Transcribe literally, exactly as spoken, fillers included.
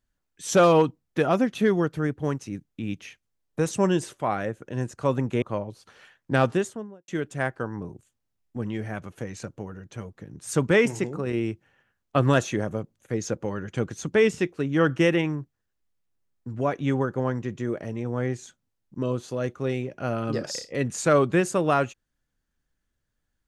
So the other two were three points e- each. This one is five, and it's called Engage Calls. Now, this one lets you attack or move when you have a face-up order token. So basically, mm-hmm. unless you have a face-up order token. So basically, you're getting what you were going to do anyways, most likely. Um, yes. And so this allows you